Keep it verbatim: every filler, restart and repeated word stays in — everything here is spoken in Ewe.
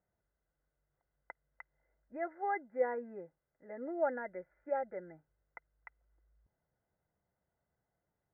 Yevuwo dze aye le nuwɔna ɖe sia ɖe me.